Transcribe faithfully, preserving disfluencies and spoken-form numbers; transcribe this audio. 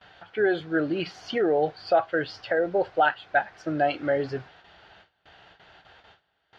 After his release, Cyril suffers terrible flashbacks and nightmares of